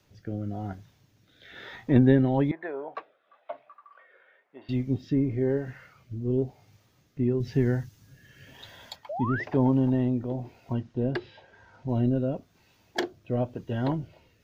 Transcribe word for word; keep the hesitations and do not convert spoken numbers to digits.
is going on. And then all you do is, you can see here, little deals here. You just go in an angle like this, line it up, drop it down,